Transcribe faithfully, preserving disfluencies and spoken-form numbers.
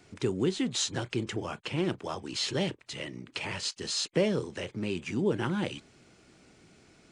The wizard snuck into our camp while we slept and cast a spell that made you and I